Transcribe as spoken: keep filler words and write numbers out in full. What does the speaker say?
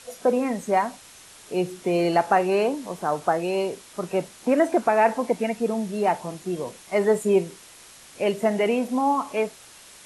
experiencia, este, la pagué, o sea, o pagué, porque tienes que pagar porque tiene que ir un guía contigo. Es decir, el senderismo es